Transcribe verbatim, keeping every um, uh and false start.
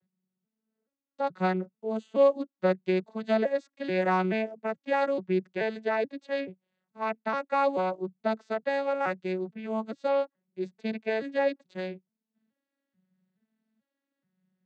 तखन ओ सो उत्तर के खोजल स्क्लेरा में प्रत्यारोपित कैल जाइत छै आ टाका वा उत्तक सटय वाला के उपयोग सँ स्थिर कैल जाइत छै।